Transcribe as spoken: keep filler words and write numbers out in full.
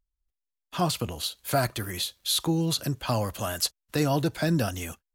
Hospitals, factories, schools, and power plants, they all depend on you.